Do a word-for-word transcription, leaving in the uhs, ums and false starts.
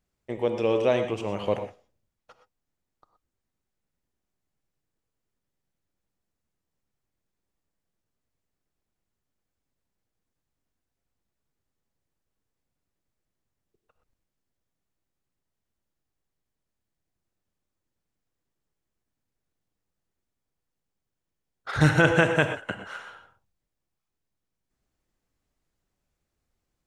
encuentro otra incluso mejor.